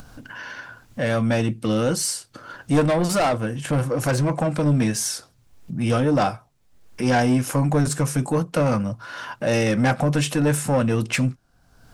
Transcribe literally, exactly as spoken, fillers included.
é o Meli Plus, e eu não usava. Tipo, eu fazia uma compra no mês. E olha lá. E aí foi uma coisa que eu fui cortando. É, minha conta de telefone, eu tinha um